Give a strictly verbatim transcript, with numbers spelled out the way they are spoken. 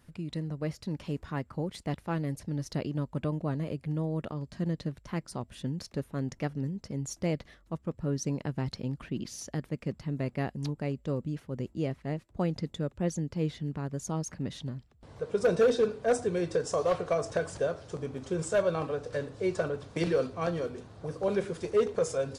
argued in the Western Cape High Court that Finance Minister Enoch Godongwana ignored alternative tax options to fund government instead of proposing a V A T increase. Advocate Thembeka Ngcukaitobi for the E F F pointed to a presentation by the SARS Commissioner. The presentation estimated South Africa's tax debt to be between seven hundred and eight hundred billion annually, with only fifty-eight percent